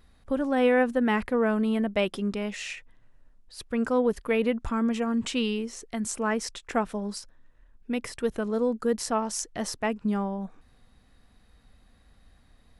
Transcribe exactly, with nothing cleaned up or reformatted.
Put a layer of the macaroni in a baking dish. Sprinkle with grated Parmesan cheese and sliced truffles, mixed with a little good sauce espagnole.